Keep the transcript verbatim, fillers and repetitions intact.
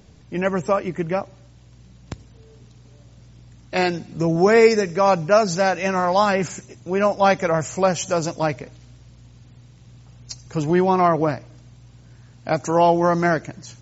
you never thought you could go. And the way that God does that in our life, we don't like it. Our flesh doesn't like it. Because we want our way. After all, we're Americans.